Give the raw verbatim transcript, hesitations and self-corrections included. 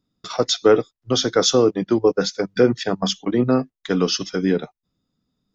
Habsburg no se casó ni tuvo descendencia masculina que lo sucediera.